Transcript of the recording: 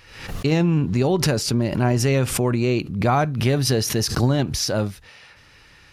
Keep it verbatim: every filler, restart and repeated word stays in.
In the Old Testament, in Isaiah forty-eight, God gives us this glimpse of